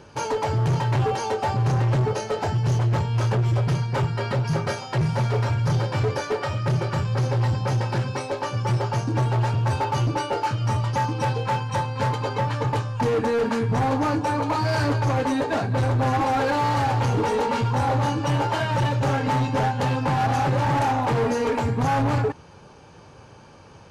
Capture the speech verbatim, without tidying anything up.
भवन में परिधन माया, तेरी भवन में परिधन माया, तेरी भवन